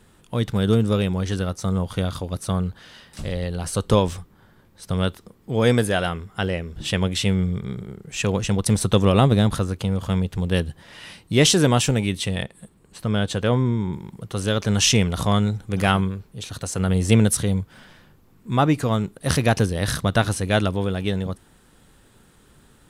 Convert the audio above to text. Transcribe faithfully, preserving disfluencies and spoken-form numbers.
או התמודדו עם דברים, או יש איזה רצון להוכיח, או רצון אה, לעשות טוב. זאת אומרת, רואים את זה עליהם, עליהם שהם מרגישים, שהם רוצים לעשות טוב לעולם, וגם הם חזקים ויכולים להתמודד. יש איזה משהו, נגיד, ש... זאת אומרת, שאת היום את עוזרת לנשים, נכון? וגם יש לך את הסדנה מעיזים מנצחים. מה בעיקרון, איך הגעת לזה? איך בתכלס הגעת לבוא ולהגיד, אני רוצה...